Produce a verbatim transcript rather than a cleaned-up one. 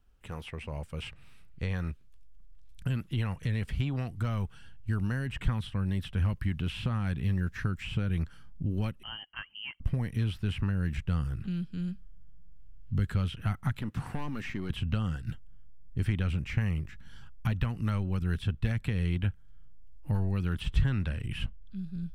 counselor's office, and and you know, and if he won't go, your marriage counselor needs to help you decide in your church setting what point is this marriage done. Mm-hmm. Because I, I can promise you it's done if he doesn't change. I don't know whether it's a decade or whether it's ten days. Mm-hmm.